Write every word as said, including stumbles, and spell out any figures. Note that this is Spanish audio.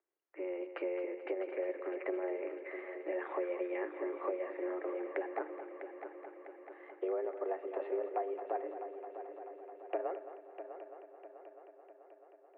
eh, que tiene que ver con el tema de, de la joyería, con joyas en oro y en plata. Y bueno, por la situación del país parece... ¿Perdón?